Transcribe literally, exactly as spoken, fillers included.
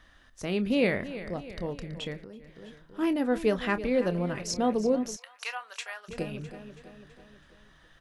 Same here, Gluck told him cheerfully. I never feel happier than when I smell the woods. Get on the trail of game.